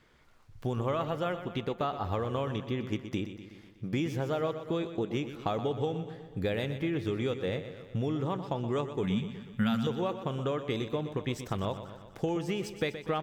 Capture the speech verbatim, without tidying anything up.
পোন্ধৰ হাজাৰ কোটি টকা আহৰণৰ নীতিৰ ভিত্তিত বিশ হাজাৰতকৈ অধিক সাৰ্বভৌম গ্যাৰাণ্টিৰ জৰিয়তে মূলধন সংগ্ৰহ কৰি ৰাজহুৱা খণ্ডৰ টেলিকম প্ৰতিষ্ঠানক ফ'ৰ জি স্পেক্ট্ৰাম